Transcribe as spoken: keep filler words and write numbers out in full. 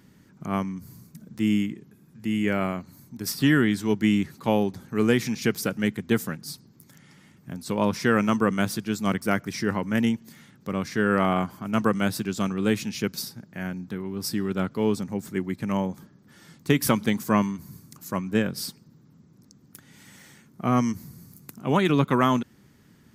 Um, the the uh, the series will be called Relationships That Make a Difference. And so I'll share a number of messages, not exactly sure how many, but I'll share uh, a number of messages on relationships, and uh, we'll see where that goes, and hopefully we can all take something from, from this. Um, I want you to look around.